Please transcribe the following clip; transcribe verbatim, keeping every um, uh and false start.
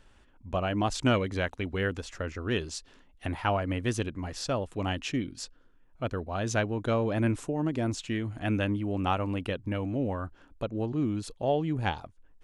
But I must know exactly where this treasure is, and how I may visit it myself when I choose. Otherwise I will go and inform against you, and then you will not only get no more, but will lose all you have,